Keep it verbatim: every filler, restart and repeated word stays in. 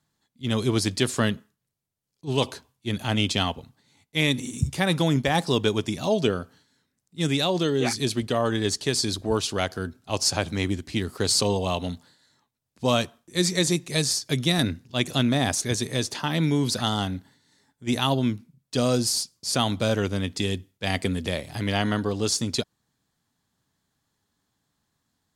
you know, it was a different look in on each album. And kind of going back a little bit with The Elder, you know, The Elder is, yeah. is regarded as Kiss's worst record outside of maybe the Peter Criss solo album. But as as it, as again, like Unmasked, as as time moves on, the album does sound better than it did back in the day. I mean, I remember listening to